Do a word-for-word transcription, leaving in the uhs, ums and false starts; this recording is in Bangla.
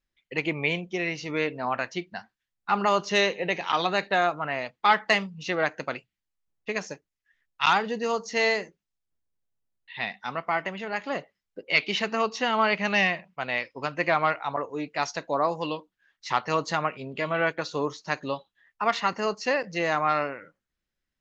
এটাকে মেইন ক্যারিয়ার হিসেবে নেওয়াটা ঠিক না। আমরা হচ্ছে এটাকে আলাদা একটা মানে পার্ট টাইম হিসেবে রাখতে পারি, ঠিক আছে? আর যদি হচ্ছে হ্যাঁ, আমরা পার্ট টাইম হিসেবে রাখলে তো একই সাথে হচ্ছে আমার এখানে মানে ওখান থেকে আমার আমার ওই কাজটা করাও হলো। সাথে হচ্ছে আমার ইনকামেরও একটা সোর্স থাকলো। আবার সাথে হচ্ছে যে আমার